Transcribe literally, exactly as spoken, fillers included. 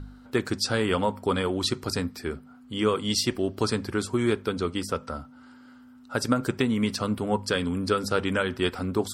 그때 그 차의 영업권의 오십 퍼센트, 이어 이십오 퍼센트를 소유했던 적이 있었다. 하지만 그땐 이미 전 동업자인 운전사 리날디의 단독